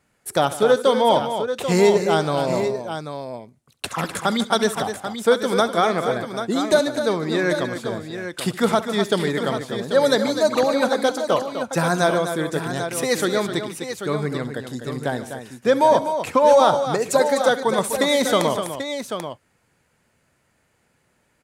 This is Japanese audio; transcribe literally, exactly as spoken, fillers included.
ですか、それともあのあの紙派ですか、それともなんかあるのかね。インターネットでも見れるかもしれない。聞く派っていう人もいるかもしれない。でもね、みんなどういう派かちょっとジャーナルをするときね、聖書を読むときどういうふうに読むか聞いてみたいんです。でも今日はめちゃくちゃこの聖書の